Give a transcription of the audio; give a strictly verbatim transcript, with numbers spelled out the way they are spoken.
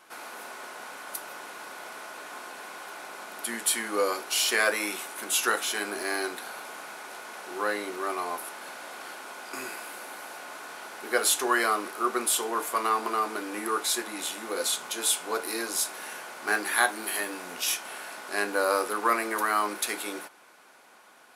due to uh, shoddy construction and rain runoff. We've got a story on urban solar phenomenon in New York City's U S Just what is Manhattanhenge? And uh, they're running around taking